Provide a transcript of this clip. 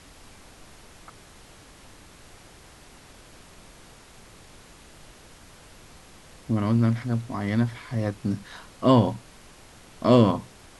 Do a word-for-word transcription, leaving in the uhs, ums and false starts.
لما نعوز نعمل حاجة معينة في حياتنا. اه اه